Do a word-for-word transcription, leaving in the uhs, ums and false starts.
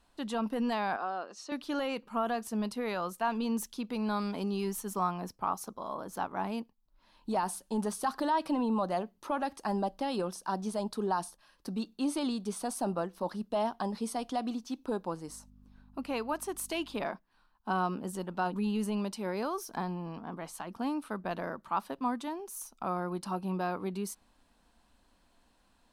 To jump in there, uh, circulate products and materials. That means keeping them in use as long as possible. Is that right? Yes, in the circular economy model, products and materials are designed to last, to be easily disassembled for repair and recyclability purposes. Okay, what's at stake here? Um, is it about reusing materials and recycling for better profit margins? Or are we talking about reducing...